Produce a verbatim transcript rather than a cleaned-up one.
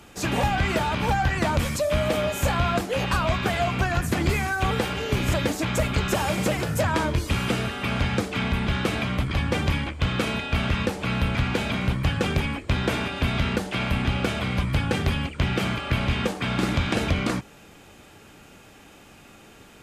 So hurry up, hurry up, Tucson. I will pay your bills for you. So you should take your time, take time.